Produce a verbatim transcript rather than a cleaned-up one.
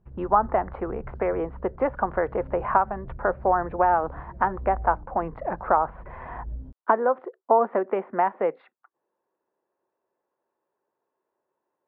You want them to experience the discomfort if they haven't performed well and get that point across. I loved also this message.